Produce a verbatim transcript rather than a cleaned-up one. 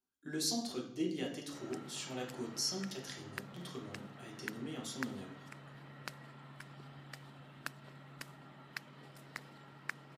Le centre Delia Tétreault, sur la côte Sainte-Catherine d'Outremont, a été nommé en son honneur.